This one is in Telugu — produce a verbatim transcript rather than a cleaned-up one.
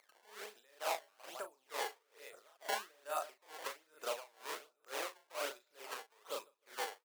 లేదా పంట ఉంటే రక్తం లేదా ద్రవం ప్రయోగశాల విశ్లేషణ కోసం